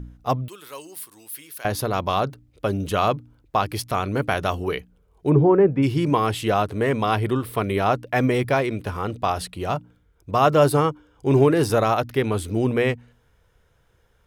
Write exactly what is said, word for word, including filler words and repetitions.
अब्दुल रऊफ़ रूफ़ी फैसलाबाद, पंजाब, पाकिस्तान में पैदा हुए। उन्होंने दीही माशियात में माहिरुल फ़नयात एम ए का इम्तिहान पास किया। बाद अज़ां उन्होंने ज़राअत के मज़मून में